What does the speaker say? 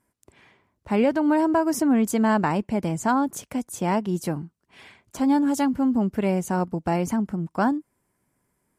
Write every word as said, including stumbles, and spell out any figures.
반려동물 함바구스 물지마 마이패드에서 치카치약 이 종, 천연 화장품 봉프레에서 모바일 상품권,